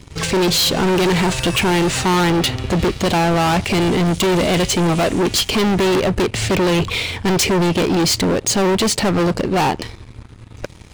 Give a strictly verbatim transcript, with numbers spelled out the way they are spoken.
finish, I'm going to have to try and find the bit that I like and, and do the editing of it, which can be a bit fiddly until you get used to it. So we'll just have a look at that.